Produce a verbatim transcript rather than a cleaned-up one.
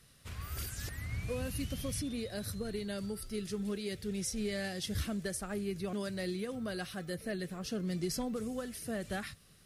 وفي تفاصيل أخبارنا، مفتي الجمهورية التونسية الشيخ حمدة سعيد يعنون اليوم الأحد الثالث عشر من ديسمبر هو الفاتح